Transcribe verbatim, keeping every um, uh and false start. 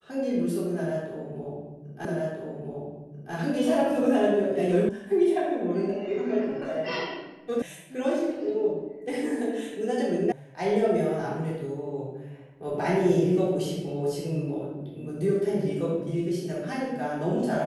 한길 물속은 알아도 뭐 알아도 뭐 아 한길 사람 속은 알아도 야 열 한길 사람은 모른다 뭐 이런 말도 있잖아요. 그런 식으로 문화적 맥락 알려면 아무래도 어 많이 읽어 보시고 지금 뭐 뭐 뉴욕타임즈 읽어 읽으신다고 하니까 너무 잘